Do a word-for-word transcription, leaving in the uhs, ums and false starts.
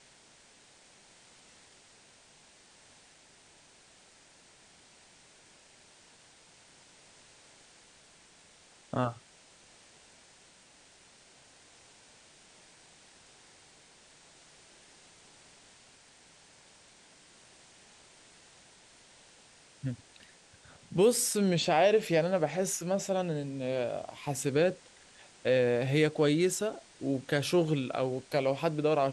اه. بص مش عارف يعني، انا بحس مثلا ان حاسبات آه، هي كويسة وكشغل او ك- لو حد بيدور على